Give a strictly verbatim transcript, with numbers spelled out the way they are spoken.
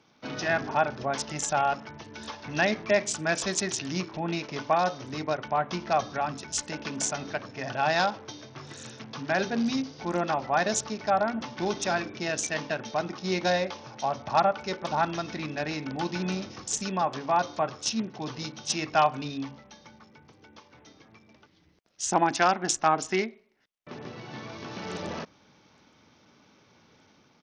जय भारद्वाज के साथ नए टैक्स मैसेजेस लीक होने के बाद लेबर पार्टी का ब्रांच स्टेकिंग संकट गहराया। मेलबर्न में कोरोना वायरस के कारण दो चाइल्ड केयर सेंटर बंद किए गए और भारत के प्रधानमंत्री नरेंद्र मोदी ने सीमा विवाद पर चीन को दी चेतावनी। समाचार विस्तार से।